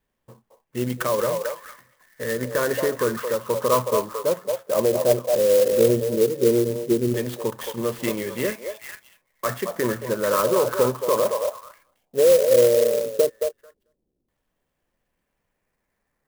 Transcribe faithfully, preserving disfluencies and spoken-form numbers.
diye bir kavram. Ee, bir tane şey koymuşlar, fotoğraf koymuşlar. İşte Amerikan e, denizcileri deniz, derin deniz korkusunu nasıl yeniyor diye. Açık denizciler abi, okyanustalar. Ve e,